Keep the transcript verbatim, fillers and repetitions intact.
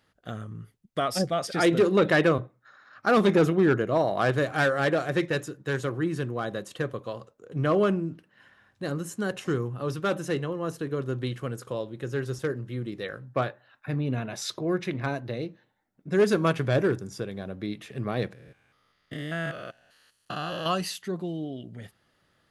Um, that's that's just I, I the... do look. I don't. I don't think that's weird at all. I think I I, don't, I think that's there's a reason why that's typical. No one. Now that's not true. I was about to say no one wants to go to the beach when it's cold because there's a certain beauty there. But I mean, on a scorching hot day, there isn't much better than sitting on a beach, in my opinion. Yeah, uh, I struggle with